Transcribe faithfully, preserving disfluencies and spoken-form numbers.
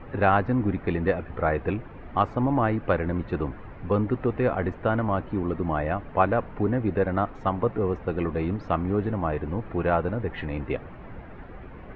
രാജൻ ഗുരുക്കലിൻ്റെ അഭിപ്രായത്തിൽ അസമമായി പരിണമിച്ചതും ബന്ധുത്വത്തെ അടിസ്ഥാനമാക്കിയുള്ളതുമായ പല പുനഃവിതരണ സമ്പദ് വ്യവസ്ഥകളുടെയും സംയോജനമായിരുന്നു പുരാതന ദക്ഷിണേന്ത്യ.